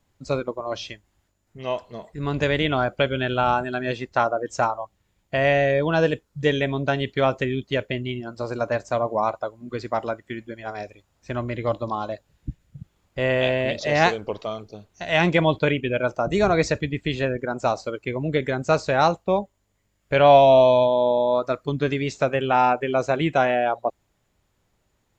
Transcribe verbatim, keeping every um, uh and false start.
Non so se lo conosci. No, no. Il Monte Velino è proprio nella, nella mia città, ad Avezzano. È una delle, delle montagne più alte di tutti gli Appennini, non so se la terza o la quarta, comunque si parla di più di duemila metri, se non mi ricordo male. Eh, E, comincia a essere è, importante. è anche molto ripido in realtà. Dicono che sia più difficile del Gran Sasso, perché comunque il Gran Sasso è alto, però dal punto di vista della, della salita è abbastanza...